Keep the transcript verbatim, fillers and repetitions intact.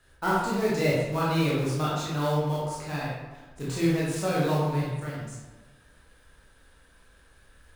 After her death, One Ear was much in old Mock's Cave. The two had so long been friends.